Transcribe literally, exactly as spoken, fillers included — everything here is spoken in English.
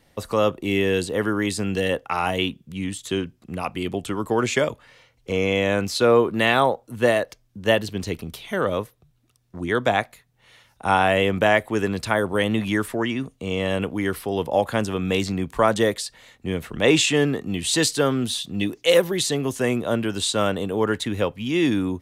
Health Club is every reason that I used to not be able to record a show. And so now that that has been taken care of, we are back. I am back with an entire brand new year for you, and we are full of all kinds of amazing new projects, new information, new systems, new every single thing under the sun in order to help you